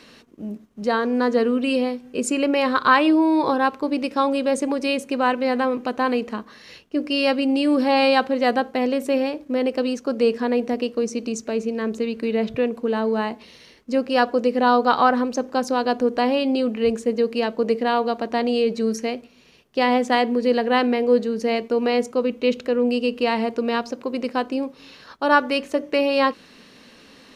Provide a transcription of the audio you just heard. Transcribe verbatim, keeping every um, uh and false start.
जानना ज़रूरी है, इसीलिए मैं यहाँ आई हूँ और आपको भी दिखाऊंगी। वैसे मुझे इसके बारे में ज़्यादा पता नहीं था, क्योंकि अभी न्यू है या फिर ज़्यादा पहले से है, मैंने कभी इसको देखा नहीं था कि कोई सिटी स्पाइसी नाम से भी कोई रेस्टोरेंट खुला हुआ है, जो कि आपको दिख रहा होगा। और हम सबका स्वागत होता है न्यू ड्रिंक से, जो कि आपको दिख रहा होगा। पता नहीं ये जूस है क्या है, शायद मुझे लग रहा है मैंगो जूस है, तो मैं इसको भी टेस्ट करूँगी कि क्या है, तो मैं आप सबको भी दिखाती हूँ। और आप देख सकते हैं यहाँ